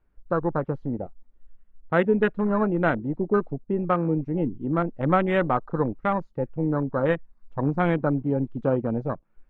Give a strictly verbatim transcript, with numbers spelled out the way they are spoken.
있다고 밝혔습니다. 바이든 대통령은 이날 미국을 국빈 방문 중인 에마뉘엘 마크롱 프랑스 대통령과의 정상회담 뒤연 기자회견에서